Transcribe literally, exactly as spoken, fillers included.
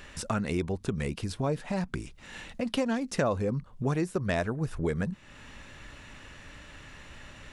is unable to make his wife happy. And can I tell him what is the matter with women?